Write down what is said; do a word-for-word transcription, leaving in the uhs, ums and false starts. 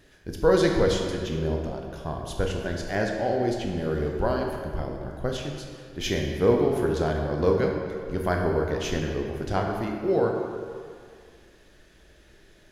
It's prosaiquestions at gmail dot com. Special thanks, as always, to Mary O'Brien for compiling our questions, to Shannon Vogel for designing our logo. You can find her work at Shannon Vogel Photography or